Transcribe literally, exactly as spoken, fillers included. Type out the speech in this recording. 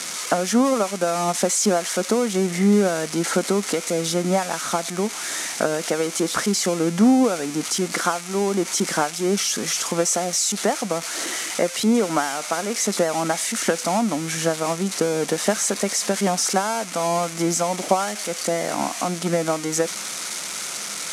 Un jour, lors d'un festival photo, j'ai vu euh, des photos qui étaient géniales à ras de l'eau, euh, qui avaient été prises sur le Doubs, avec des petits gravelots, les petits graviers. Je, je trouvais ça superbe. Et puis, on m'a parlé que c'était en affût flottant, donc j'avais envie de, de faire cette expérience-là dans des endroits qui étaient, en, entre guillemets, dans des